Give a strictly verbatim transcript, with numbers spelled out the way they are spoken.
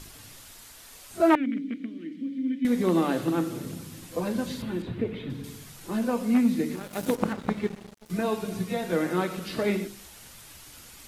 What do you want to do with your life? And I'm, well, I love science fiction. I love music. I, I thought perhaps we could meld them together and I could train